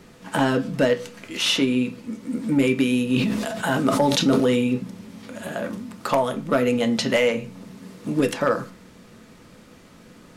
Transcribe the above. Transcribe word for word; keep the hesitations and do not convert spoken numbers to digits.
uh, but she may be um, ultimately uh, calling, writing in today with her.